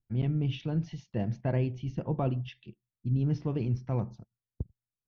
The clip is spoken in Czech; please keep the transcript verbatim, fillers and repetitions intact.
je myšlen systém starající se o balíčky, jinými slovy instalace.